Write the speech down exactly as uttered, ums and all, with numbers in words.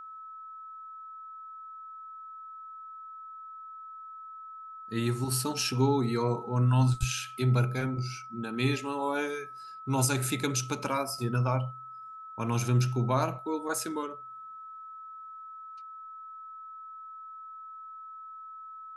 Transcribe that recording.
A evolução chegou e ou, ou nós embarcamos na mesma ou é, nós é que ficamos para trás e a nadar. Ou nós vamos com o barco ou ele vai-se embora.